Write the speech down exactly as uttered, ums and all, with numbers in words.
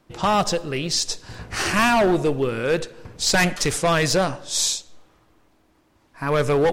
part at least, how the Word sanctifies us. However, what